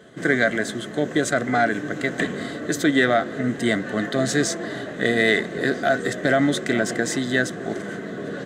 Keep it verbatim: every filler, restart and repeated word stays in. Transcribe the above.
Entregarle sus copias, armar el paquete, esto lleva un tiempo, entonces eh, esperamos que las casillas por